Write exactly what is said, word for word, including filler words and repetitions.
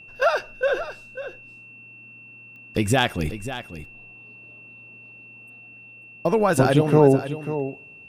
Exactly. Exactly. Otherwise, I don't. Call, I don't.